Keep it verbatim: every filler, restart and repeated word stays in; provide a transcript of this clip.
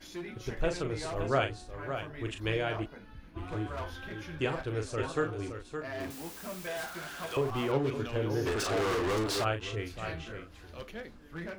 The pessimists are right, are right, which may I be believe. The optimists are certainly, so it'd be only for ten minutes or a roadside shade. Okay.